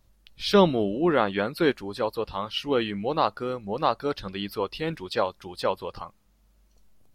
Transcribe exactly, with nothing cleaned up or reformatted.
圣母污染原罪主教座堂是位于摩纳哥摩纳哥城的一座天主教主教座堂。